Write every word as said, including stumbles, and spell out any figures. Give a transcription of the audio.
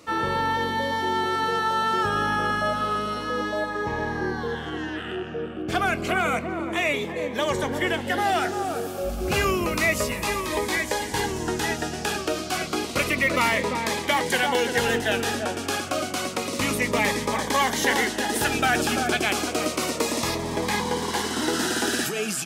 Come on, come on! Hey, lovers of freedom, come on! New nation! New nation! Presented by Doctor Amol Jawalekar. Music by Rock Shahid Sambhaji Bhagat.